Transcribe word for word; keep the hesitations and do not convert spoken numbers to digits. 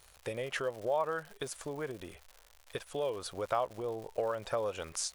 The nature of water is fluidity. It flows without will or intelligence.